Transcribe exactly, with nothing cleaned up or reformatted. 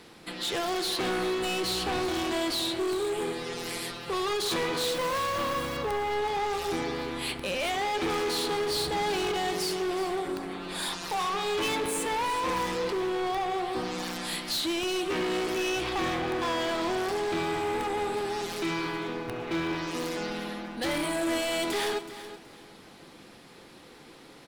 就像你想的事，不是沉默，也不是谁的错，谎言再多，基于你还爱我，美丽的。